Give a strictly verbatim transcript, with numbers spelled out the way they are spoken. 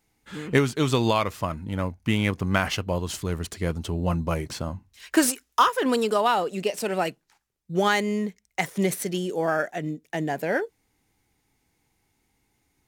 Mm-hmm. It was it was a lot of fun, you know, being able to mash up all those flavors together into one bite. So, because often when you go out, you get sort of like one ethnicity or an, another.